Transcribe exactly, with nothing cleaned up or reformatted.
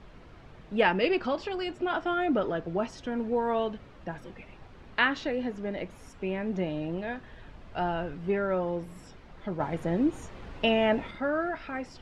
yeah, maybe culturally it's not fine, but like Western world, that's okay. Ashe has been expanding uh, Viral's horizons, and her high